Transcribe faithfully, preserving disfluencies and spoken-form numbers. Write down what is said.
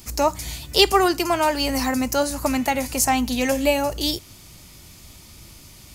Y por último, no olviden dejarme todos sus comentarios, que saben que yo los leo y